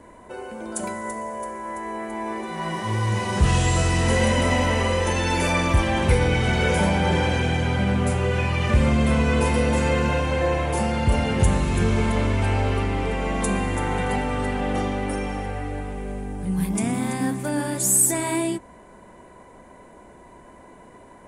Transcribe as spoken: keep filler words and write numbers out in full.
Whenever say